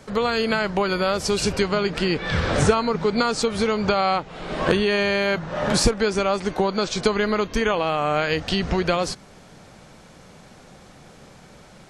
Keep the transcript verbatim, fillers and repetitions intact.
Bila je i najbolja, danas se osjetio veliki zamor kod nas, s obzirom da je Srbija za razliku od nas čitavo vrijeme rotirala ekipu i dala